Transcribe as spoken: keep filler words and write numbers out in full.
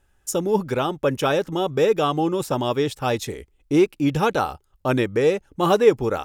સમૂહ ગ્રામ પંચાયતમાં બે ગામોનો સમાવેશ થાય છે, એક ઇઢાટા અને બે મહાદેવપુરા.